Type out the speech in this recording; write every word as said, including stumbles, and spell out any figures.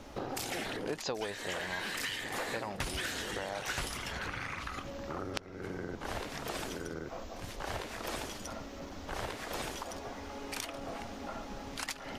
It's a waste of ammo. They don't use crap.